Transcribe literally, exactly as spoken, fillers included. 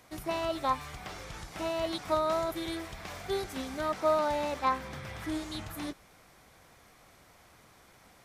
生が抵抗する富士の声だ。秘密